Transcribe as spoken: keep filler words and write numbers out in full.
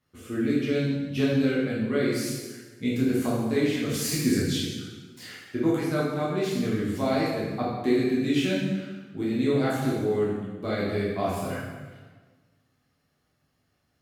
of religion, gender and race into the foundation of citizenship. The book is now published in a revised and updated edition with a new afterword by the author.